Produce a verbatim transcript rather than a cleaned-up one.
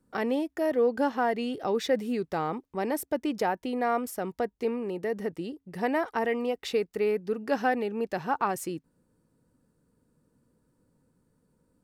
अनेक रोगहारि औषधियुतां वनस्पतिजातीनां सम्पत्तिं निदधति घन अरण्य क्षेत्रे दुर्गः निर्मितः आसीत्।